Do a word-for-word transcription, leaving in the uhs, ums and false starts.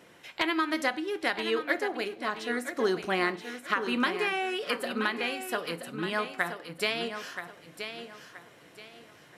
And I'm on the W W on the or the Weight Watchers Blue Plan. Happy Monday. It's Monday, so it's meal prep day.